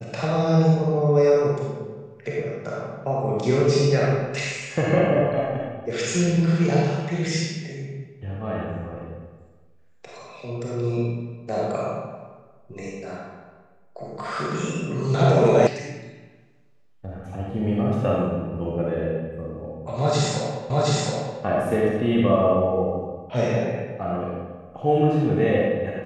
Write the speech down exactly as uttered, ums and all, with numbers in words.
たまにこの親のこと結構やったら、あ、これギロチンじゃんって。いや、普通に首当たってるしっていう。やばい、それ。だから本当になんか、ね、な、こう首などもないっていう。なんか最近見ました動画で、その、あ、マジっすかマジっすか？はい、セーフティーバーを、はいはい。あの、ホームジムでやっ